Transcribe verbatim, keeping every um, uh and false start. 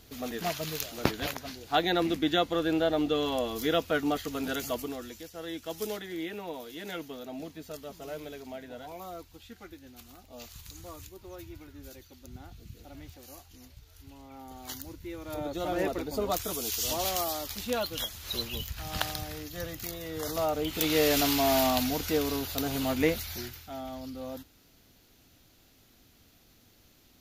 ಬಂದಿದೆ ಹಾಗೆ ನಮ್ದು ಬಿಜಾಪುರದಿಂದ ನಮ್ದು ವೀರಪ್ಪ ಹೆಡ್ ಮಾಸ್ಟರ್ ಬಂದಿದ್ದಾರೆ ಕಬ್ಬು ನೋಡ್ಲಿಕ್ಕೆ. ಸರ್ ಈ ಕಬ್ಬು ನೋಡಿ ಏನು ಏನ್ ಹೇಳ್ಬೋದು? ನಮ್ಮ ಮೂರ್ತಿ ಸರ್ ಸಲಹೆ ಮೇಲೆ ಮಾಡಿದ್ದಾರೆ. ಬಹಳ ಖುಷಿ ಪಟ್ಟಿದ್ದೆ ನಾನು. ತುಂಬಾ ಅದ್ಭುತವಾಗಿ ಬೆಳೆದಿದ್ದಾರೆ ಕಬ್ಬನ್ನ ರಮೇಶ್ ಅವರು. ಮೂರ್ತಿಯವರ ಸ್ವಲ್ಪ ಹತ್ರ ಬನ್ನಿ ಸರ್. ಬಹಳ ಖುಷಿ ಆಗ್ತದೆ. ಇದೇ ರೀತಿ ಎಲ್ಲ ರೈತರಿಗೆ ನಮ್ಮ ಮೂರ್ತಿಯವರು ಸಲಹೆ ಮಾಡಲಿ. ಒಂದು